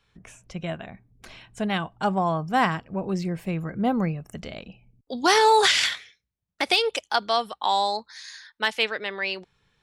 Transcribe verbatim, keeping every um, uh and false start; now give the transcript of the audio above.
together. So now, of all of that, what was your favorite memory of the day? Well, I think above all, my favorite memory